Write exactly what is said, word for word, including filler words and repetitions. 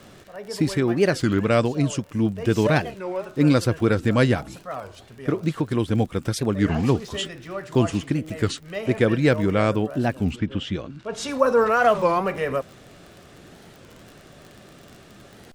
si se hubiera celebrado en su club de Doral, en las afueras de Miami. Pero dijo que los demócratas se volvieron locos con sus críticas de que habría violado la Constitución.